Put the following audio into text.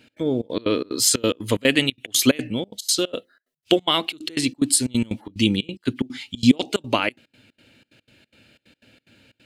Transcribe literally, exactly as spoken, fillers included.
са въведени последно, са по-малки от тези, които са ни необходими, като йота байт